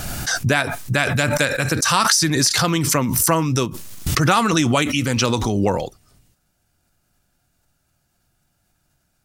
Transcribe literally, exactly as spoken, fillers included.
that that that that, that the toxin is coming from from the predominantly white evangelical world.